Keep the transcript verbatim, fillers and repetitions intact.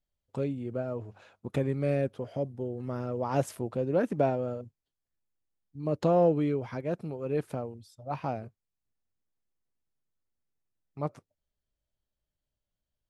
قي بقى و- وكلمات وحب ومع وعزف وكده. دلوقتي بقى مطاوي وحاجات مقرفة والصراحة. مط...